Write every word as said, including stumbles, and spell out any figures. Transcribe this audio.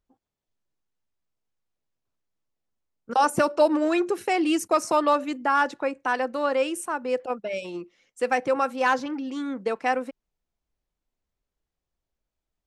Nossa, eu tô muito feliz com a sua novidade com a Itália. Adorei saber também. Você vai ter uma viagem linda. Eu quero ver.